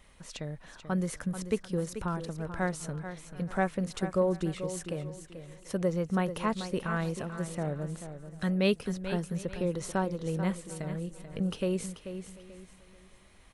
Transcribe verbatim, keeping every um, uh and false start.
on this conspicuous part of her person in preference to gold-beater's skin, so that it might catch the eyes of the servants and make his presence appear decidedly necessary in case